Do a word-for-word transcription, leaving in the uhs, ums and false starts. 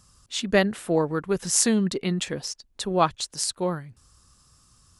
She bent forward with assumed interest to watch the scoring.